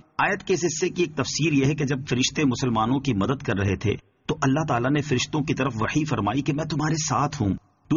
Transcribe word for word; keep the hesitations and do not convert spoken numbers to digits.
आयत के इस हिस्से की एक तफसीर यह है कि जब फरिश्ते मुसलमानों की मदद कर रहे थे तो अल्लाह ताला ने फरिश्तों की तरफ वही फरमाई कि मैं तुम्हारे साथ हूं,